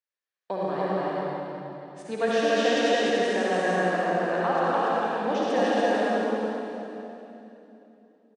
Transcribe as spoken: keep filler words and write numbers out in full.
онлайн. С небольшой частью регистрации авторов можете ожидать